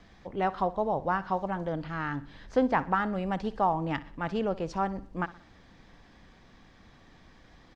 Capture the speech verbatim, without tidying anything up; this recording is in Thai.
แล้วเขาก็บอกว่าเขากำลังเดินทางซึ่งจากบ้านนุ้ยมาที่กองเนี่ยมาที่โลเคชั่นมา